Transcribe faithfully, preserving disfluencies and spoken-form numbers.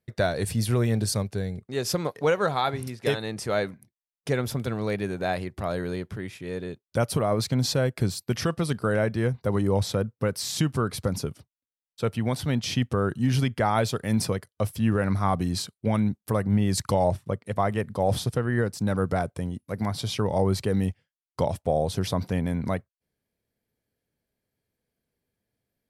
like that. If he's really into something, yeah, some whatever hobby he's gotten it, into, I get him something related to that. He'd probably really appreciate it. That's what I was gonna say, because the trip is a great idea, that what you all said, but it's super expensive. So if you want something cheaper, usually guys are into like a few random hobbies. One for like me is golf. Like if I get golf stuff every year, it's never a bad thing. Like my sister will always get me golf balls or something, and like